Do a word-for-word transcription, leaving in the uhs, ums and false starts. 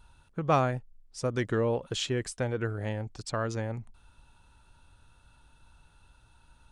"Goodbye," said the girl as she extended her hand to Tarzan.